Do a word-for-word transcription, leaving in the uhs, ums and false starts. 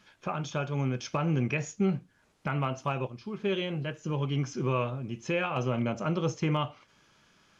Veranstaltungen mit spannenden Gästen. Dann waren zwei Wochen Schulferien. Letzte Woche ging es über Nicäa, also ein ganz anderes Thema.